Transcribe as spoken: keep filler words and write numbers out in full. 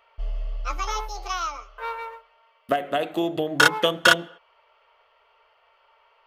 Eu falei assim pra ela. Vai, vai com o bumbum tam tam.